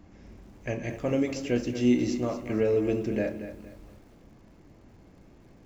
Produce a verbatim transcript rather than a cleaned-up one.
and economic strategy is not irrelevant to that.